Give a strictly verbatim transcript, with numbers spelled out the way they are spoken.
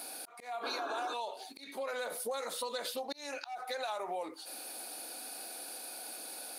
que había dado y por el esfuerzo de subir a aquel árbol.